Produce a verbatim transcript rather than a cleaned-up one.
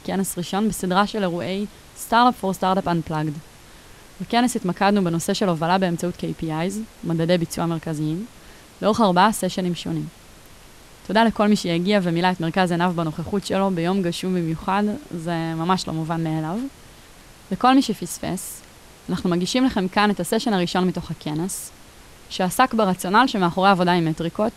כנס ראשון בסדרה של אירועי Startup for Startup Unplugged. בכנס התמקדנו בנושא של הובלה באמצעות קיי פי איז, מדדי ביצוע מרכזיים, לאורך ארבעה סשנים שונים. תודה לכל מי שהגיע ומילא את מרכז עיניו בנוכחות שלו ביום גשום במיוחד, זה ממש לא מובן מאליו. לכל מי שפספס, אנחנו מגישים לכם כאן את הסשן הראשון מתוך הכנס, שעסק ברציונל שמאחורי עבודה עם מטריקות,